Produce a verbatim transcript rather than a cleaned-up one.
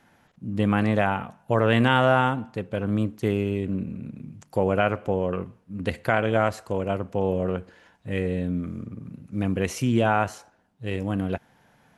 de manera ordenada, te permite cobrar por descargas, cobrar por eh, membresías. Eh, bueno, la